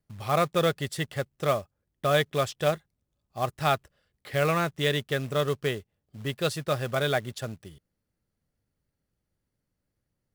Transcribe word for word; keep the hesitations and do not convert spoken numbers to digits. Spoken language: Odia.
ଭାରତର କିଛି କ୍ଷେତ୍ର ଟୟ୍ କ୍ଲଷ୍ଟର, ଅର୍ଥାତ୍ ଖେଳଣା ତିଆରି କେନ୍ଦ୍ର ରୂପେ ବିକଶିତ ହେବାରେ ଲାଗିଛନ୍ତି ।